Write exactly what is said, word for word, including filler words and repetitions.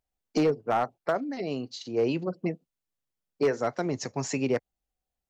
Exatamente. E aí você exatamente, você conseguiria